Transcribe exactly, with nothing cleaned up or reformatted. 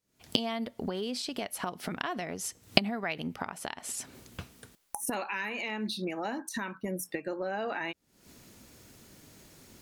and ways she gets help from others in her writing process. So I am Jamila Tompkins Bigelow. I